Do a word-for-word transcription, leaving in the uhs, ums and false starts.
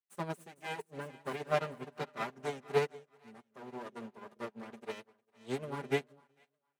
ಸಮಸ್ಯೆಗೆ ನಂಗೆ ಪರಿಹಾರ ಹುಡುಕಕ್ ಆಗದೆ ಇದ್ರೆ ಮತ್ತವರು ಅದನ್ನ ದೊಡ್ಡದಾಗಿ ಮಾಡಿದ್ರೆ ಏನು ಮಾಡ್ಬೇಕು?